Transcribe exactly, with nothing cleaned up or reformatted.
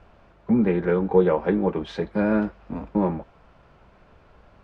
咁你兩個又喺我度食啊？咁啊